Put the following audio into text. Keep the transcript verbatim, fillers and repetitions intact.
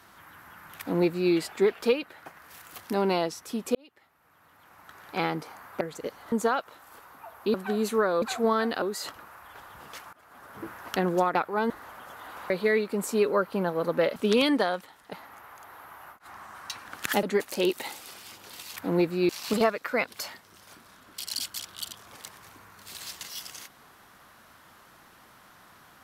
And we've used drip tape, known as T-tape, and there's it. Ends up each of these rows, each one of those, and water runs. Right here you can see it working a little bit. At the end of a drip tape, and we've used, we have it crimped.